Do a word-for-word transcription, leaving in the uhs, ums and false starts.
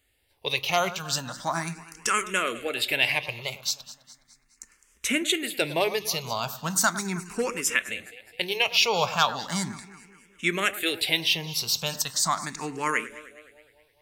or the characters in the play don't know what is going to happen next. Tension is the moments in life when something important is happening and you're not sure how it will end. You might feel tension, suspense, excitement, or worry.